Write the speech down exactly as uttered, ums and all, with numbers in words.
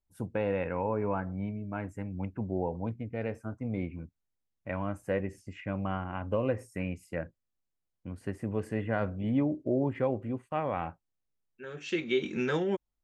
super-herói ou anime, mas é muito boa, muito interessante mesmo. É uma série que se chama Adolescência. Não sei se você já viu ou já ouviu falar. Não cheguei, não